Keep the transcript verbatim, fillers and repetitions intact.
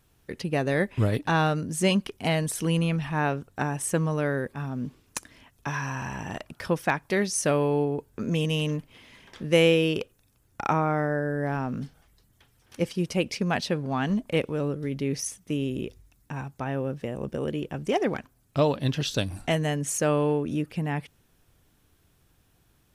together. Right. Um, zinc and selenium have uh, similar um, uh, cofactors, so meaning they are, um, if you take too much of one, it will reduce the uh, bioavailability of the other one. Oh, interesting. And then so you can actually